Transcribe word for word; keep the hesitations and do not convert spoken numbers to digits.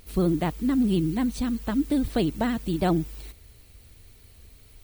phường đạt năm nghìn năm trăm tám mươi tư phẩy ba tỷ đồng.